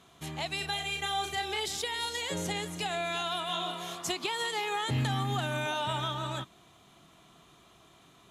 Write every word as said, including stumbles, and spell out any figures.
Everybody knows that Michelle is his girl. Together they run the